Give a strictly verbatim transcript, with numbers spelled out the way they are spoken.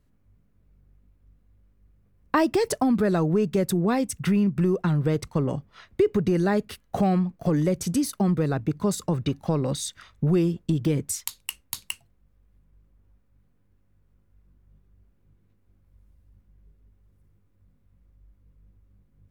I get umbrella wey get white, green, blue and red color. People dey like come collect this umbrella because of the colors wey e get.